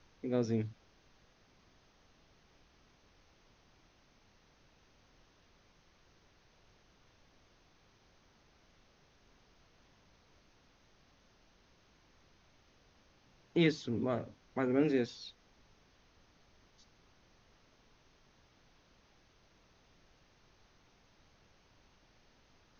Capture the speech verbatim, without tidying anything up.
Legalzinho. Isso, ma- mais ou menos isso.